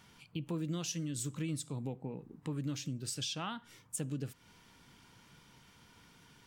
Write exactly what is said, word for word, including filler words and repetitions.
І по відношенню з українського боку, по відношенню до США, це буде